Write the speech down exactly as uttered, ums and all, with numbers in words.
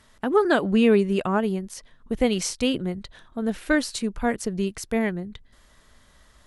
I will not weary the audience with any statement on the first two parts of the experiment.